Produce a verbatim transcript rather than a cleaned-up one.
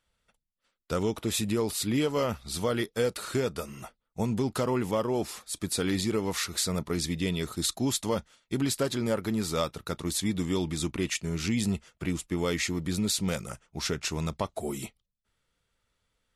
Того, кто сидел слева, звали Эд Хедден. Он был король воров, специализировавшихся на произведениях искусства, и блистательный организатор, который с виду вел безупречную жизнь преуспевающего бизнесмена, ушедшего на покой.